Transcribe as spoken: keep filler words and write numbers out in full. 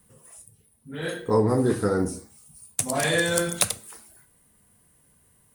Nee. Warum haben wir keins? Weil